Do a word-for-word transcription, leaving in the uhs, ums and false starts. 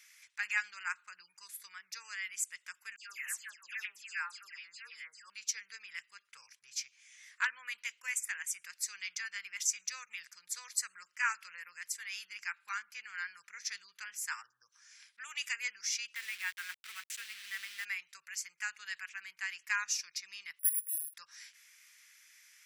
pagando l'acqua ad un costo maggiore rispetto a quello che era stato preventivato per il duemiladodici e il duemilaquattordici. Al momento è questa la situazione. Già da diversi giorni il Consorzio ha bloccato l'erogazione idrica a quanti non hanno proceduto al saldo. L'unica via d'uscita è legata all'approvazione di un emendamento presentato dai parlamentari Cascio, Cimino e Panepinto